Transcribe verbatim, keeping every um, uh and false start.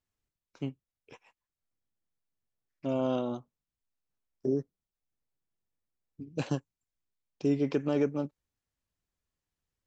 हाँ। ठीक। ठीक है, कितना कितना।